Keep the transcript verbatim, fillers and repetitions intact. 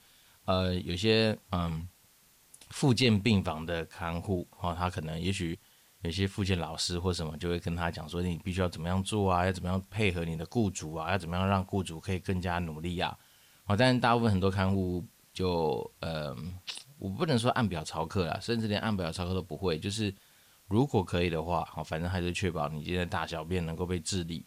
呃有些嗯复健病房的看护哦，他可能也许有些复健老师或什么就会跟他讲说，你必须要怎么样做啊，要怎么样配合你的雇主啊，要怎么样让雇主可以更加努力啊。哦，但是大部分很多看护就呃，我不能说按表操课啦，甚至连按表操课都不会。就是如果可以的话，反正还是确保你今天的大小便能够被治理。